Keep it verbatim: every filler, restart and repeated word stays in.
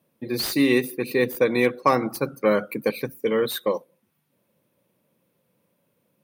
Nid yn syth, felly aethon ni'r plant adre gyda llythyr o'r ysgol.